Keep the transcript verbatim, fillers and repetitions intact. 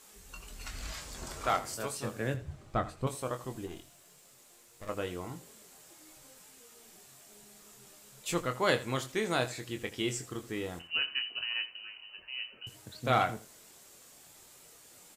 Так, сто сорок... Всем привет. Так, сто сорок рублей. Продаем. Чё, какой это? Может, ты знаешь какие-то кейсы крутые? Так.